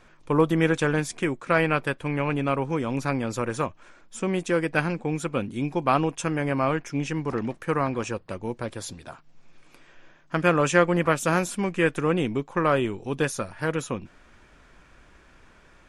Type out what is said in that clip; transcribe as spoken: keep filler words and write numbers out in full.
볼로디미르 젤렌스키 우크라이나 대통령은 이날 오후 영상연설에서 수미 지역에 대한 공습은 인구 만 오천 명의 마을 중심부를 목표로 한 것이었다고 밝혔습니다. 한편 러시아군이 발사한 스무 개의 드론이 무콜라이우, 오데사, 헤르손,